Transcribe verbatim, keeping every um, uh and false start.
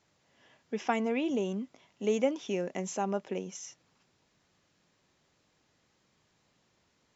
Refinery Lane Leyden Hill and Summer Place